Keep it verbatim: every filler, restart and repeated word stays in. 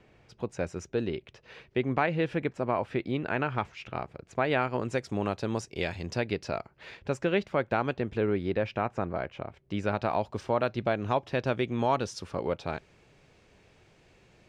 Prozesses belegt. Wegen Beihilfe gibt es aber auch für ihn eine Haftstrafe. Zwei Jahre und sechs Monate muss er hinter Gitter. Das Gericht folgt damit dem Plädoyer der Staatsanwaltschaft. Diese hatte auch gefordert, die beiden Haupttäter wegen Mordes zu verurteilen.